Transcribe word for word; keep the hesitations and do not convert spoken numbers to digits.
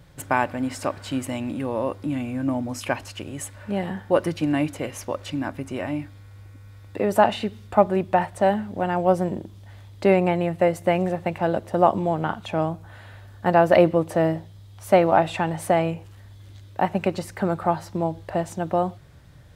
It's bad when you stop choosing your, you know, your normal strategies. Yeah. What did you notice watching that video? It was actually probably better when I wasn't doing any of those things. I think I looked a lot more natural and I was able to say what I was trying to say. I think it just come across more personable.